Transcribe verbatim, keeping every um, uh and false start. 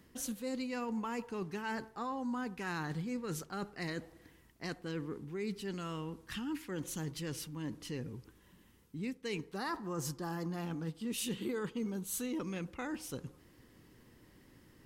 This video Michael got, oh my God, he was up at, at the regional conference I just went to. You think that was dynamic, you should hear him and see him in person.